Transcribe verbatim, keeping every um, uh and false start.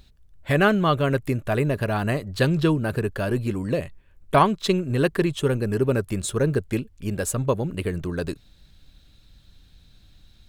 Henan மாகாணத்தின் தலைநகரான Zhengzhou நகருக்கு அருகிலுள்ள டாங்சிங் நிலக்கரிச் சுரங்க நிறுவனத்தின் சுரங்கத்தில் இந்த சம்பவம் நிகழ்ந்துள்ளது.